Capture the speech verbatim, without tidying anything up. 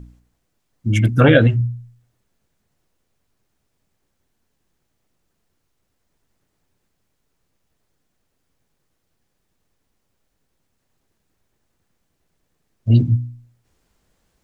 مش بالطريقه دي.